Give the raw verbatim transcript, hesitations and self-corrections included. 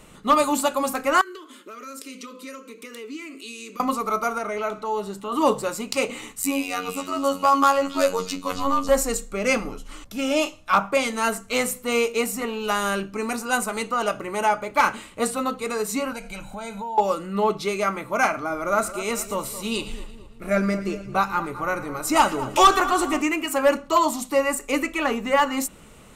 No me gusta cómo está quedando. La verdad es que yo quiero que quede bien y vamos a tratar de arreglar todos estos bugs. Así que si a nosotros nos va mal el juego, chicos, no nos desesperemos, que apenas este es el, el primer lanzamiento de la primera A P K. Esto no quiere decir de que el juego no llegue a mejorar. La verdad es que esto sí realmente va a mejorar demasiado. Otra cosa que tienen que saber todos ustedes es de que la idea de este